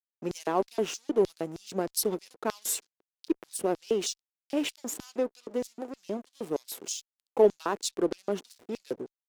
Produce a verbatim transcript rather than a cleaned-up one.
mineral que ajuda o organismo a absorver o cálcio, que, por sua vez, é responsável pelo desenvolvimento dos ossos, combate problemas do fígado